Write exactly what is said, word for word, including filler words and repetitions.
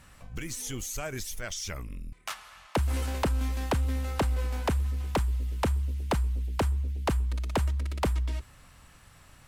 Brício Sares Fashion.